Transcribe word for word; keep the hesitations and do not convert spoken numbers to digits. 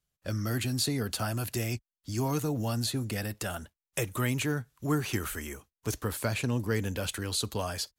Emergency or time of day, you're the ones who get it done. At Grainger, we're here for you with professional-grade industrial supplies.